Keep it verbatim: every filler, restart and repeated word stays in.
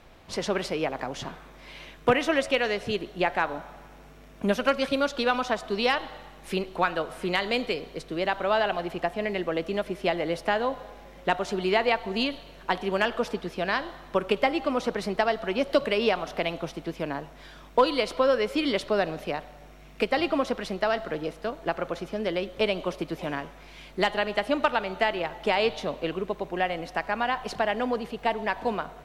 se sobreseía la causa. Por eso les quiero decir, y acabo, nosotros dijimos que íbamos a estudiar, cuando finalmente estuviera aprobada la modificación en el Boletín Oficial del Estado, la posibilidad de acudir al Tribunal Constitucional, porque tal y como se presentaba el proyecto creíamos que era inconstitucional. Hoy les puedo decir y les puedo anunciar que tal y como se presentaba el proyecto, la proposición de ley era inconstitucional. La tramitación parlamentaria que ha hecho el Grupo Popular en esta Cámara es para no modificar una coma